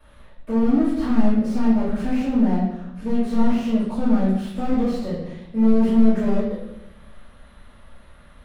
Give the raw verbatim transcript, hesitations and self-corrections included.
The length of time assigned by professional men for the exhaustion of coal mines was far distant in the original dread